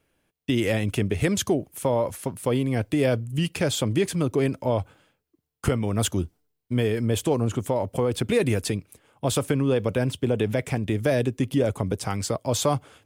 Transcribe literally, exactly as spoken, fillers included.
det er en kæmpe hæmsko for, for foreninger, det er, at vi kan som virksomhed gå ind og køre med underskud, med, med stort underskud for at prøve at etablere de her ting, og så finde ud af, hvordan spiller det, hvad kan det, hvad er det, det giver af kompetencer, og så